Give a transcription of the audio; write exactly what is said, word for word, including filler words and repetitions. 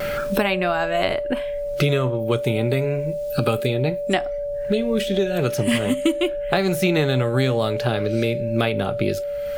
but I know of it. Do you know what the ending, about the ending? No. Maybe we should do that at some point. I haven't seen it in a real long time. It may, might not be as